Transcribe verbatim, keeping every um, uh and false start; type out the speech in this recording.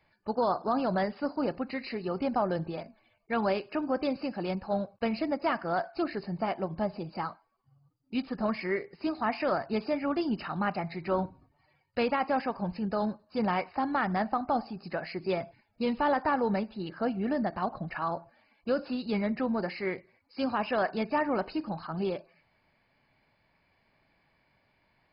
不过，网友们似乎也不支持邮电报论点，认为中国电信和联通本身的价格就是存在垄断现象。与此同时，新华社也陷入另一场骂战之中。北大教授孔庆东近来三骂南方报系记者事件，引发了大陆媒体和舆论的倒孔潮。尤其引人注目的是，新华社也加入了批孔行列。